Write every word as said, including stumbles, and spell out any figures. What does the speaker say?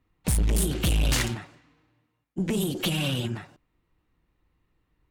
B game. B game.